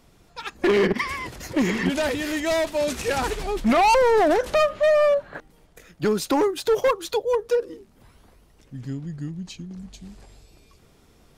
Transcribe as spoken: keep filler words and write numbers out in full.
You're not healing up, oh god! Oh. No! What the fuck? Yo, storm, storm, storm, Daddy! We go, we go, we chill, we chill.